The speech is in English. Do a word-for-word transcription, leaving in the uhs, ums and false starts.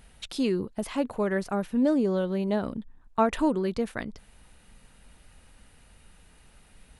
Q, as headquarters are familiarly known, are totally different.